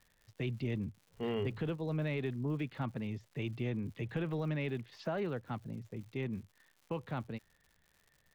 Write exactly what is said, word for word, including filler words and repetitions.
They didn't. Mm. They could have eliminated movie companies. They didn't. They could have eliminated cellular companies. They didn't. Book companies.